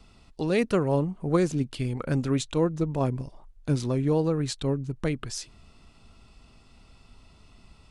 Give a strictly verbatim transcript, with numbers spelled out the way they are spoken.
Later on, Wesley came and restored the Bible, as Loyola restored the papacy.